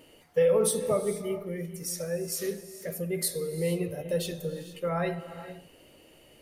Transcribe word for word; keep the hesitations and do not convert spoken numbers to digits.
They also publicly criticized Catholics who remained attached to the tribe.